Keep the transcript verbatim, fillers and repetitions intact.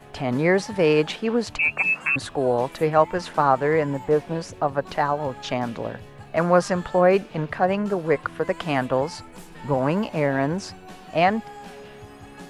Ten years of age, he was taken from school to help his father in the business of a tallow chandler, and was employed in cutting the wick for the candles, going errands, and